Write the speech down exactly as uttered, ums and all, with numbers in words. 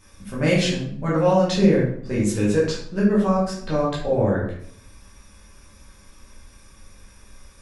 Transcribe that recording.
information, or to volunteer, please visit LibriVox dot org.